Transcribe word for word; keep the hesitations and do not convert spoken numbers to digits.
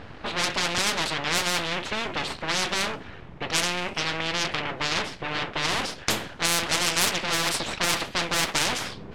Right there now, there's a new on YouTube. There's three of them, beginning, intermediate, and advanced. We like those. Um, and then you can always subscribe to Finback Bass.